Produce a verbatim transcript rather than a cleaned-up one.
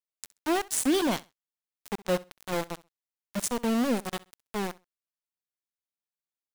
I've seen it. But, um, and so they knew that, uh,